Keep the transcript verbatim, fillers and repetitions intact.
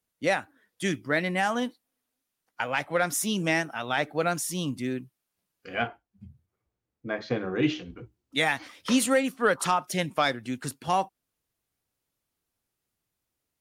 Yeah, dude, Brendan Allen, I like what I'm seeing, man. I like what I'm seeing, dude. Yeah. Next generation. Yeah, he's ready for a top ten fighter, dude, because Paul